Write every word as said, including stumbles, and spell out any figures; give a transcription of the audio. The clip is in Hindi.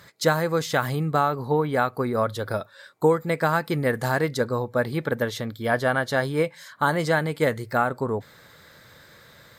चाहे वो शाहीन बाग हो या कोई और जगह। कोर्ट ने कहा कि निर्धारित जगहों पर ही प्रदर्शन किया जाना चाहिए। आने जाने के अधिकार को रोक